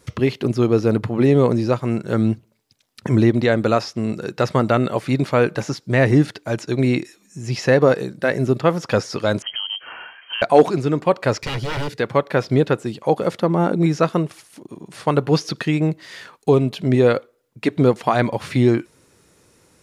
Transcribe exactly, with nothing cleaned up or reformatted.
spricht und so über seine Probleme und die Sachen ähm, im Leben, die einen belasten, dass man dann auf jeden Fall, dass es mehr hilft, als irgendwie sich selber da in so einen Teufelskreis zu rein. Auch in so einem Podcast. Klar, hier hilft der Podcast mir tatsächlich auch öfter mal irgendwie Sachen f- von der Brust zu kriegen und mir gibt mir vor allem auch viel